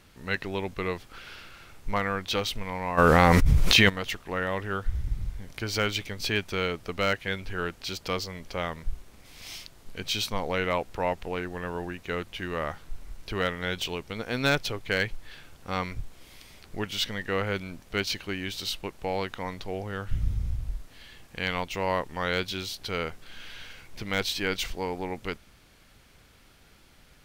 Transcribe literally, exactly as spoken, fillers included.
make a little bit of minor adjustment on our um, geometric layout here, because as you can see at the the back end here, it just doesn't um, it's just not laid out properly whenever we go to uh, to add an edge loop, and and that's okay. Um, we're just going to go ahead and basically use the split polygon tool here, and I'll draw out my edges to to match the edge flow a little bit.